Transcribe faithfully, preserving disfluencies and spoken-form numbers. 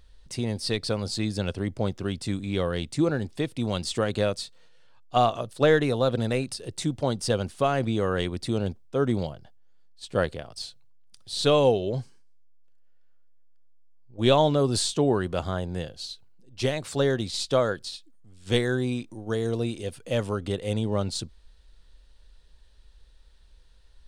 eighteen and six on the season, a three point three two E R A, two hundred fifty-one strikeouts. Uh, Flaherty, eleven and eight, a two point seven five E R A with two hundred thirty-one strikeouts. So, we all know the story behind this. Jack Flaherty starts very rarely, if ever, get any runs.